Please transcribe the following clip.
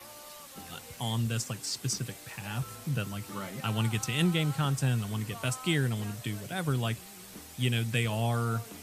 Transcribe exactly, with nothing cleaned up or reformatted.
on this like specific path that like right. I want to get to in-game content, I want to get best gear, and I want to do whatever. Like, you know, they are